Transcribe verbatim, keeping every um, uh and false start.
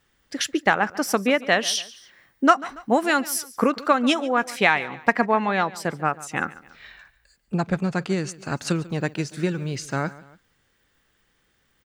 w tych szpitalach to sobie też, no mówiąc krótko, nie ułatwiają. Taka była moja obserwacja. Na pewno tak jest, absolutnie tak jest w wielu miejscach.